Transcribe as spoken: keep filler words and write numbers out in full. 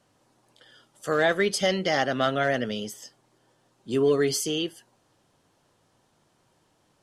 For every ten dead among our enemies, you will receive